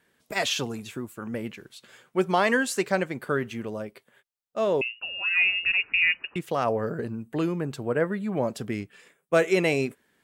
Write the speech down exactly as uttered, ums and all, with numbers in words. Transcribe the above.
especially true for majors. With minors, they kind of encourage you to like, oh, flower and bloom into whatever you want to be. But in a